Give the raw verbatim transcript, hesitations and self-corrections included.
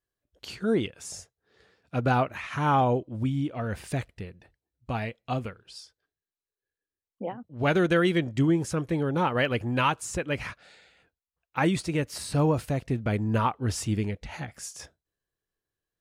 curious about how we are affected by others. Yeah. Whether they're even doing something or not, right? Like not sit, like I used to get so affected by not receiving a text.